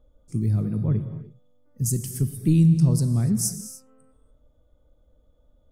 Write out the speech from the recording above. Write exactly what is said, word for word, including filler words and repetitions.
do we have in a body? Is it fifteen thousand miles?